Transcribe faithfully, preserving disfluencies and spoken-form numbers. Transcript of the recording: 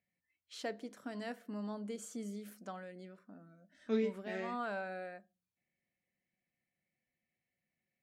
chapitre neuf, moment décisif dans le livre. Euh, oui, où vraiment... Euh,